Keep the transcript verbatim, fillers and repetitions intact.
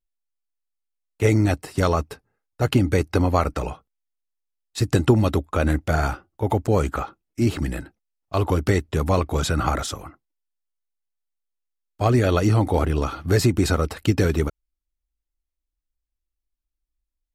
Kengät, jalat, takin peittämä vartalo. Sitten tummatukkainen pää, koko poika, ihminen, alkoi peittyä valkoisen harsoon. Paljailla ihonkohdilla vesipisarat kiteytivät